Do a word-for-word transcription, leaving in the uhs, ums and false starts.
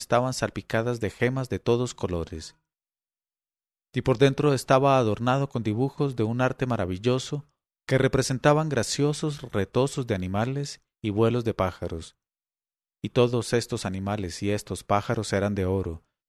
estaban salpicadas de gemas de todos colores, y por dentro estaba adornado con dibujos de un arte maravilloso que representaban graciosos retozos de animales y vuelos de pájaros. Y todos estos animales y estos pájaros eran de oro,